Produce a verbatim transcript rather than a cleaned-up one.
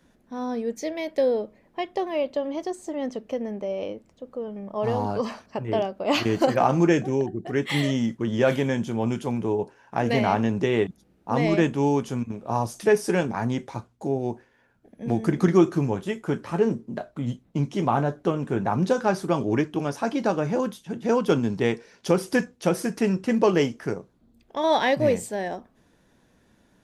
아, 요즘에도 활동을 좀 해줬으면 좋겠는데 조금 어려운 아 것 네. 같더라고요. 네. 제가 아무래도 그 브리트니 뭐 이야기는 좀 어느 정도 알긴 네, 아는데 네, 아무래도 좀 아 스트레스를 많이 받고 뭐 그리- 음, 그리고 그 뭐지? 그 다른 나- 그 이- 인기 많았던 그 남자 가수랑 오랫동안 사귀다가 헤어 헤어졌는데 저스트 저스틴 팀버레이크. 어, 알고 네. 있어요.